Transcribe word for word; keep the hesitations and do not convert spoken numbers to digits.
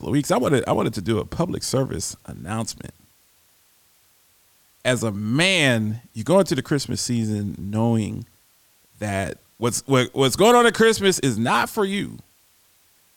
weeks, I wanted I wanted to do a public service announcement. As a man, you go into the Christmas season knowing that what's what, what's going on at Christmas is not for you.